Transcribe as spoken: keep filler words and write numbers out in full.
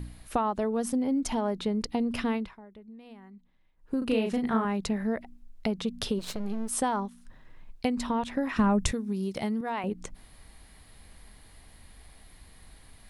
father was an intelligent and kind-hearted man who gave an eye to her education himself and taught her how to read and write.